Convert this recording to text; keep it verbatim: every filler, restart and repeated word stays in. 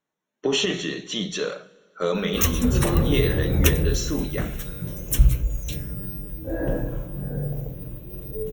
不是指记者和媒体从业人员的素养。